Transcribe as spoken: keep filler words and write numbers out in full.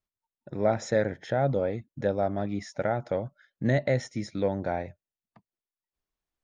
La serĉadoj de la magistrato ne estis longaj.